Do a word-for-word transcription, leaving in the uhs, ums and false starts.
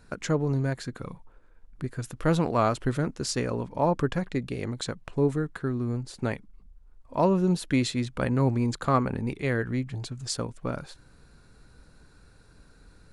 trouble in New Mexico because the present laws prevent the sale of all protected game except plover, curlew, and snipe, all of them species by no means common in the arid regions of the Southwest.